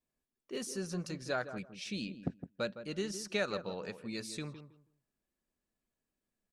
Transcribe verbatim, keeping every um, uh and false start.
This isn't exactly cheap, but it is scalable if we assume